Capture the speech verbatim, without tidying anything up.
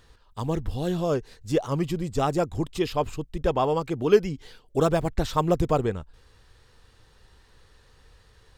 আমার ভয় হয় যে আমি যদি যা যা ঘটছে সব সত্যিটা বাবা মাকে বলে দিই, ওরা ব্যাপারটা সামলাতে পারবে না।